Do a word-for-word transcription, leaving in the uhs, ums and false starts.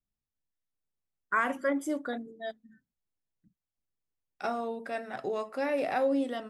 عارفة انتي، وكان او كان واقعي قوي